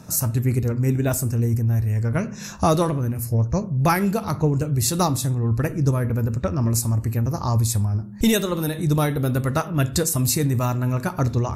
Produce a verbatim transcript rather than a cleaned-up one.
സർട്ടിഫിക്കറ്റുകൾ, മേൽവിലാസം തെളിയിക്കുന്ന രേഖകൾ, അതോടൊപ്പം തന്നെ ഫോട്ടോ, ബാങ്ക് അക്കൗണ്ട് വിശദാംശങ്ങൾ ഉൾപ്പെടെ ഇതുമായിട്ട് ബന്ധപ്പെട്ട് നമ്മൾ സമർപ്പിക്കേണ്ടത് ആവശ്യമാണ്. ഇനി അതോടൊപ്പം തന്നെ ഇതുമായിട്ട് ബന്ധപ്പെട്ട മറ്റ് സംശയ നിവാരണങ്ങൾക്ക് അടുത്തുള്ള